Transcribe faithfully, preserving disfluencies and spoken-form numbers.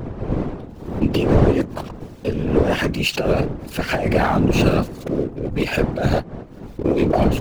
يجي من بيت الواحد يشتغل في حاجة عنده شغف وبيحبها ويبقى